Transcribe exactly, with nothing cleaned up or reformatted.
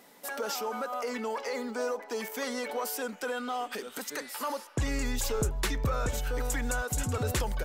Special met honderdéén weer op tv, ik was in trainen. Hey bitch, kijk naar mijn t-shirt, die patch. Ik vind het, dat is Tomka.